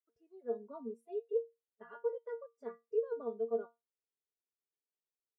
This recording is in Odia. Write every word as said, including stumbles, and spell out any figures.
ଏଥିରେ ରଙ୍ଗ ମିଶାଇକି ତାପରେ ତାକୁ ଚାଟିବା ବନ୍ଦ କର।